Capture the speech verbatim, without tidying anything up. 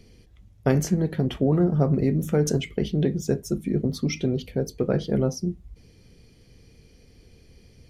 Einzelne Kantone haben ebenfalls entsprechende Gesetze für ihren Zuständigkeitsbereich erlassen.